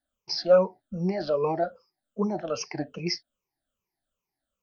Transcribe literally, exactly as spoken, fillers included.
social n'és alhora una de les característiques.